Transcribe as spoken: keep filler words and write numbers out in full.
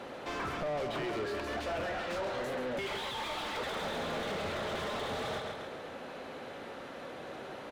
Oh, Jesus.